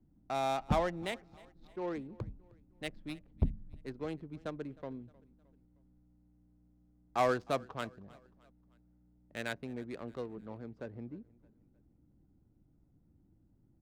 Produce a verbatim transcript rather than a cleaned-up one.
Uh, our next story next week is going to be somebody from our subcontinent. And I think maybe Uncle would know him, Sir Hindi.